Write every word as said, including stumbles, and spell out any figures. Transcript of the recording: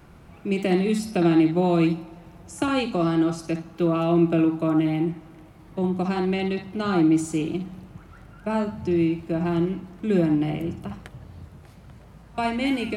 Miten ystäväni voi? Saiko hän ostettua ompelukoneen? Onko hän mennyt naimisiin? Välttyikö hän lyönneiltä? Vai menikö